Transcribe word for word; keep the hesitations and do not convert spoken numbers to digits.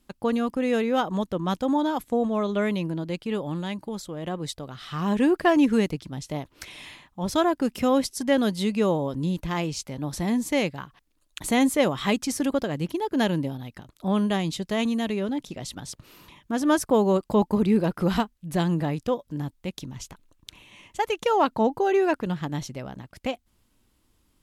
学校に送るよりはもっとまともなフォーマルラーニングのできるオンラインコースを選ぶ人がはるかに増えてきまして、おそらく教室での授業に対しての先生が先生を配置することができなくなるんではないか、オンライン主体になるような気がします。ますます高校、高校留学は残骸となってきました。さて今日は高校留学の話ではなくて